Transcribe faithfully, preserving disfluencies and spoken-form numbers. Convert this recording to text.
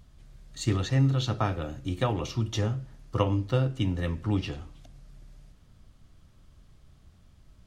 Si la cendra s'apaga i cau la sutja, prompte tindrem pluja.